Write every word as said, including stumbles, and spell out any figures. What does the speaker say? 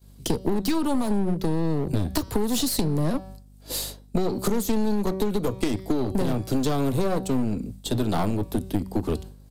이렇게 오디오로만도 네. 딱 보여주실 수 있나요? 뭐 그럴 수 있는 것들도 몇 개 있고 그냥 네. 분장을 해야 좀 제대로 나오는 것들도 있고 그렇죠.